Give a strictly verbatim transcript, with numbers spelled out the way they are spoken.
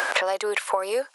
Shall I do it for you?